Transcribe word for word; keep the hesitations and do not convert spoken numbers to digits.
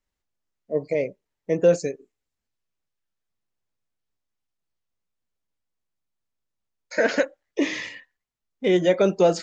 Ok, entonces, eh, ya con tu